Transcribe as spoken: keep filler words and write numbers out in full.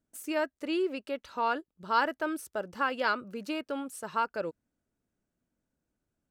स्य त्रि wicket haul भारतं स्पर्धायां विजेतुं सहाकरोत्।